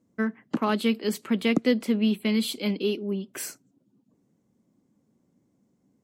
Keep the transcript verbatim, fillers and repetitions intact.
project is projected to be finished in eight weeks.